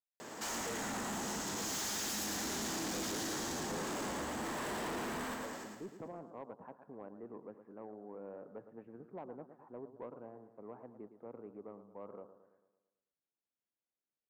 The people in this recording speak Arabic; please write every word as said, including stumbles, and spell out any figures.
البيت طبعا اه بتحكم واقلله، بس لو بس مش بتطلع بنفس حلاوة بره يعني، فالواحد بيضطر يجيبها من بره.